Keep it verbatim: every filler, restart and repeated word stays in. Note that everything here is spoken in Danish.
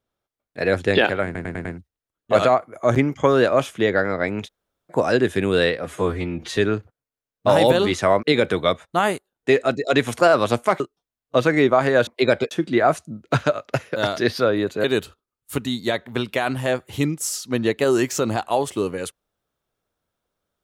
Ja, det er også det, han ja. kalder hende. Og, ja. der, og hende prøvede jeg også flere gange at ringe. Jeg kunne aldrig finde ud af at få hende til at overbevise ham om ikke at dukke op. Nej. Det, og, det, og det frustrerede mig så fuck. Og så kan I bare her ikke at tykkelig i aften. Ja. Det er så irriterende. Det. Fordi jeg vil gerne have hints, men jeg gad ikke sådan have afsløret, hvad jeg skulle.